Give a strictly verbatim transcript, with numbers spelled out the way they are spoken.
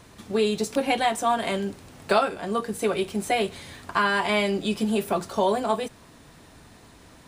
we just put headlamps on and go and look and see what you can see. Uh, and you can hear frogs calling, obviously.